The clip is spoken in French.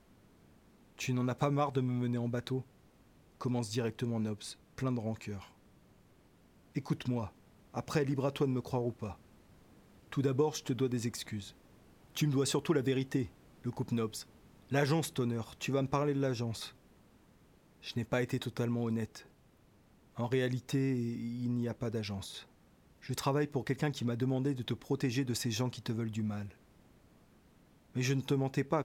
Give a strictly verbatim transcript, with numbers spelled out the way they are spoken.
« Tu n'en as pas marre de me mener en bateau ?» commence directement Nobs, plein de rancœur. « Écoute-moi, après libre à toi de me croire ou pas. Tout d'abord, je te dois des excuses. Tu me dois surtout la vérité, le coupe Nobs. L'agence, Stoner, tu vas me parler de l'agence. Je n'ai pas été totalement honnête. En réalité, il n'y a pas d'agence. Je travaille pour quelqu'un qui m'a demandé de te protéger de ces gens qui te veulent du mal. Mais je ne te mentais pas